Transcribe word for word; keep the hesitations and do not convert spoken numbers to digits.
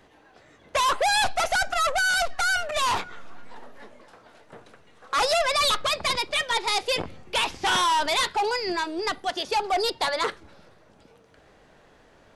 ¡Te fuiste otra vuelta, hombre! Allí, ¿verdad? La cuenta de tres vas a decir que eso, ¿verdad? Con una, una posición bonita, ¿verdad?